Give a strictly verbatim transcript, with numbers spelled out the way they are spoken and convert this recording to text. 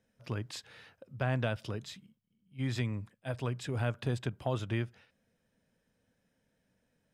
Athletes, banned athletes, using athletes who have tested positive